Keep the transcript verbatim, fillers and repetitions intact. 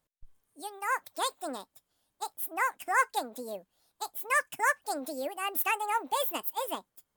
You're not getting it. It's not clocking to you. It's not clocking to you that I'm standing on business, is it?